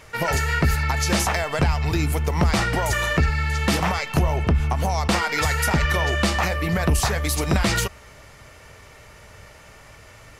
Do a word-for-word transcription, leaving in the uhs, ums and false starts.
I just air it out and leave with the mic broke. Your micro, I'm hard body like Tycho. Heavy metal Chevys with nitro.